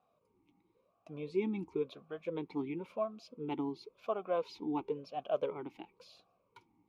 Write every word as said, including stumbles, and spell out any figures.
The museum includes regimental uniforms, medals, photographs, weapons, and other artifacts.